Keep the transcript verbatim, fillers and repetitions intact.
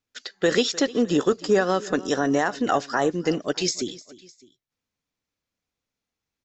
berichteten die Rückkehrer von ihrer nervenaufreibenden Odyssee.